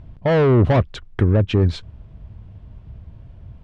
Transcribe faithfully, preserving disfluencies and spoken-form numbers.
Oh, what grudges!